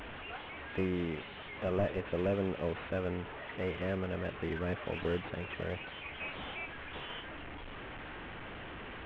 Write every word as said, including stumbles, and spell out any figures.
The it's eleven oh seven a m and I'm at the Rifle Bird Sanctuary.